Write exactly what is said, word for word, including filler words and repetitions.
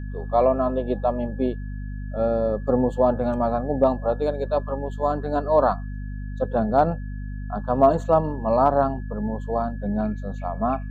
Tuh, kalau nanti kita mimpi e, bermusuhan dengan macan kumbang, berarti kan kita bermusuhan dengan orang. Sedangkan agama Islam melarang bermusuhan dengan sesama